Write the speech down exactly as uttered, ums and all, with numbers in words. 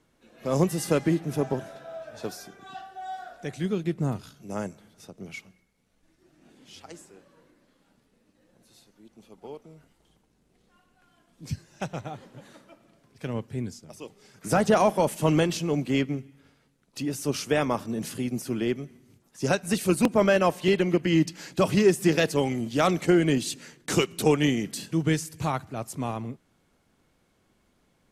Bei uns ist Verbieten verboten. Ich hab's... Der Klügere gibt nach. Nein, das hatten wir schon. Scheiße. Bei uns ist Verbieten verboten. Ich kann aber Penis sagen. Ach so. Seid ihr auch oft von Menschen umgeben, die es so schwer machen, in Frieden zu leben? Sie halten sich für Superman auf jedem Gebiet. Doch hier ist die Rettung. Jan König, Kryptonit. Du bist Parkplatzmarmor.